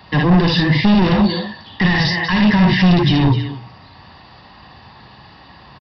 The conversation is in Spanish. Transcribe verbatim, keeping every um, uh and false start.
Segundo sencillo tras I Can Feel You.